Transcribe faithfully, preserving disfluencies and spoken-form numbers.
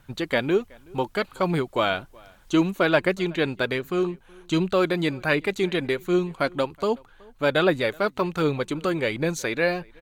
cho cả nước một cách không hiệu quả. Chúng phải là các chương trình tại địa phương. Chúng tôi đã nhìn thấy các chương trình địa phương hoạt động tốt, và đó là giải pháp thông thường mà chúng tôi nghĩ nên xảy ra.